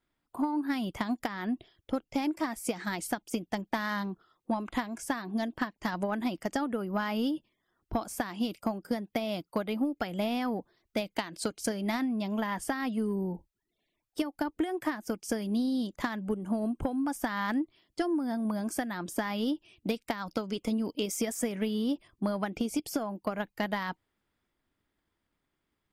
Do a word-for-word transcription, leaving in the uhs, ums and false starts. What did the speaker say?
ห้องให้ทั้งการทดแทนค่าเสียหายทรัพย์สินต่างๆรวมทั้งสร้างเงินผักถาวรให้เขาเจ้าโดยไว้เพราะสาเหตุของเขื่อนแตกก็ได้ฮู้ไปแล้วแต่การสดเสยนั้นยังลาซ่าอยู่เกี่ยวกับเรื่องค่าสดเสยนี้ท่านบุญโฮมพรหมสารเจ้าเมืองเมืองสนามไซได้กล่าวต่อวิทยุเอเชียเสรีเมื่อวันที่สิบสองกรกฎาคม